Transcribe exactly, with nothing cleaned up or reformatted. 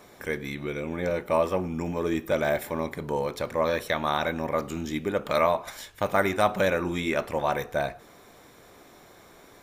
Incredibile, l'unica cosa un numero di telefono che boh, cioè provavi a chiamare non raggiungibile, però fatalità poi era lui a trovare te.